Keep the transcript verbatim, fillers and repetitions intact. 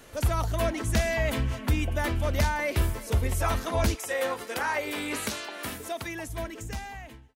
Das Sachen, die ich sehe, weit weg von dir. So viele Sachen, die ich sehe auf der Reise. So vieles, was ich sehe.